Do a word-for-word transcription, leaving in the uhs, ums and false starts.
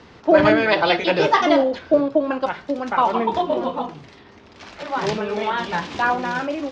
ไม่ไม่ไม่อะไรกระเดิดพุงพุงมันกับพุงมันป่องมันรู้มันรู้มากนะเดานะไม่ได้รู้